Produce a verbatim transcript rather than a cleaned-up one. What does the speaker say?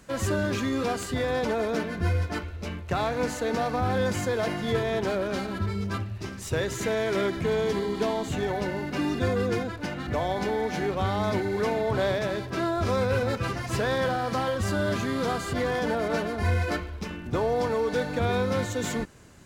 Ce jurassienne, car c'est ma valse, c'est la tienne, c'est celle que nous dansions tous deux, dans mon Jura où l'on est heureux. C'est la valse jurassienne, dont nos deux cœurs se soufflent.